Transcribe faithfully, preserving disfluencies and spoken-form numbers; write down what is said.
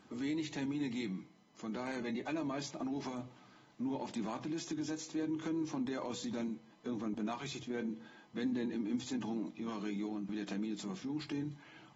wenig Termine geben. Von daher werden die allermeisten Anrufer nur auf die Warteliste gesetzt werden können, von der aus sie dann irgendwann benachrichtigt werden, wenn denn im Impfzentrum ihrer Region wieder Termine zur Verfügung stehen.